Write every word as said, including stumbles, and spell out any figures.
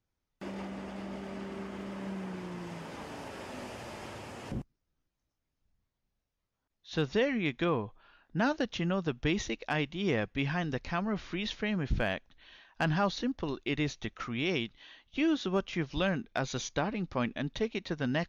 So there you go. Now that you know the basic idea behind the camera freeze frame effect and how simple it is to create, use what you've learned as a starting point and take it to the next